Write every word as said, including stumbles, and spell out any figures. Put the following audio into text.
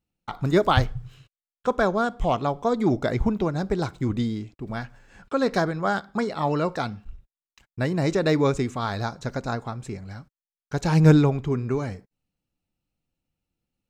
มันเยอะไปก็แปลว่าพอร์ตเราก็อยู่กับไอ้หุ้นตัวนั้นเป็นหลักอยู่ดีถูกไหมก็เลยกลายเป็นว่าไม่เอาแล้วกันไหนๆจะ diversify แล้วจะกระจายความเสี่ยงแล้วกระจายเงินลงทุนด้วย